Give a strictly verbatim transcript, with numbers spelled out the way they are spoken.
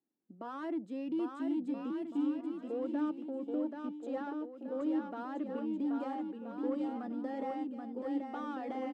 बार जेड़ी चीज दिखी ओदा फोटो खिंचिया। कोई बार बिल्डिंग है, कोई मंदिर है, कोई पहाड़ है,